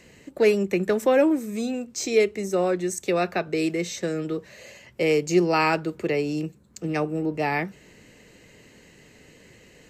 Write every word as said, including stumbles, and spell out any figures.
cinquenta. Então foram vinte episódios que eu acabei deixando é, de lado por aí, em algum lugar.